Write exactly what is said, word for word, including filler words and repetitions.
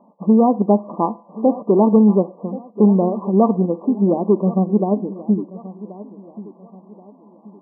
Riaz Basra, chef de l'organisation, est mort lors d'une fusillade dans un village suisse.